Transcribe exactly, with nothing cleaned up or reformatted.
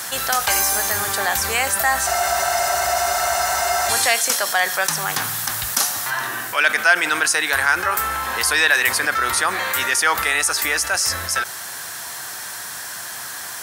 Que disfruten mucho las fiestas. Mucho éxito para el próximo año. Hola, ¿qué tal? Mi nombre es Eric Alejandro. Soy de la dirección de producción y deseo que en estas fiestas se